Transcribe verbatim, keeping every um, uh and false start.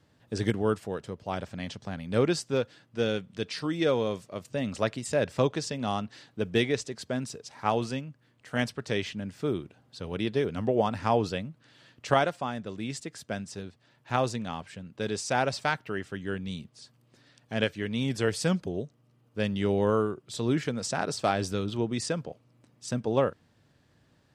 is a good word for it to apply to financial planning. Notice the the the trio of, of things, like he said, focusing on the biggest expenses: housing, transportation, and food. So what do you do? Number one, housing. Try to find the least expensive housing option that is satisfactory for your needs. And if your needs are simple, then your solution that satisfies those will be simple, simpler.